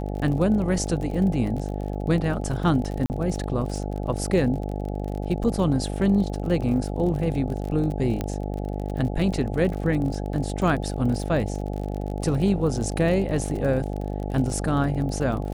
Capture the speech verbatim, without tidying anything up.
And when the rest of the Indians went out to hunt in waistcloths of skin, he put on his fringed leggings all heavy with blue beads, and painted red rings and stripes on his face, till he was as gay as the earth and the sky himself.